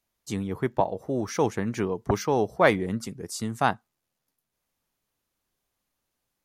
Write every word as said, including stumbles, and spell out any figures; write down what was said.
景也会保护受审者不受坏远景的侵犯。